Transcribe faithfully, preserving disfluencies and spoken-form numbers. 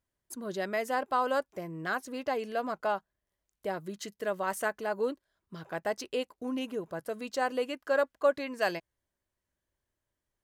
म्हज्या मेजार पावलो तेन्नाच वीट आयिल्लो म्हाका. त्या विचित्र वासाक लागून म्हाका ताची एक उंडी घेवपाचो विचार लेगीत करप कठीण जालें.